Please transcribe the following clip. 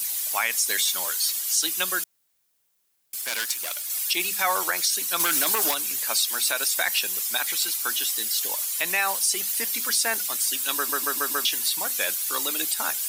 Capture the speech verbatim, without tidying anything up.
quiets their snores. Sleep Number better together. J D Power ranks Sleep Number number one in customer satisfaction with mattresses purchased in-store. And now, save fifty percent on Sleep Number smart bed for a limited time.